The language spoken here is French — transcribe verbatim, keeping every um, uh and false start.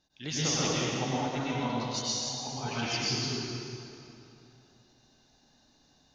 L'essor des développements indépendants existants encourage les exodes.